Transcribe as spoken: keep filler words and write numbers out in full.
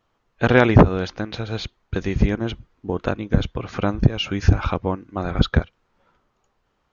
Ha realizado extensas expediciones botánicas por Francia, Suiza, Japón, Madagascar.